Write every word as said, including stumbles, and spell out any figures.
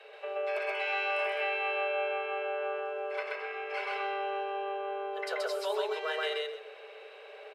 until it's fully blended